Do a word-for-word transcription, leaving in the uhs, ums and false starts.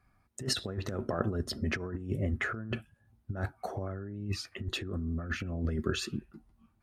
This wiped out Bartlett's majority and turned Macquarie's into a marginal Labour seat.